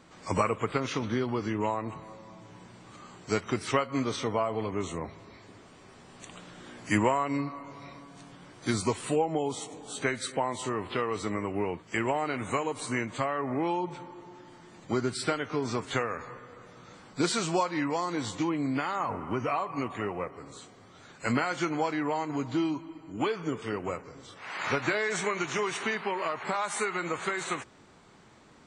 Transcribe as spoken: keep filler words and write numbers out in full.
about a potential deal with Iran that could threaten the survival of Israel. Iran is the foremost state sponsor of terrorism in the world. Iran envelops the entire world with its tentacles of terror. This is what Iran is doing now without nuclear weapons. Imagine what Iran would do with nuclear weapons. The days when the Jewish people are passive in the face of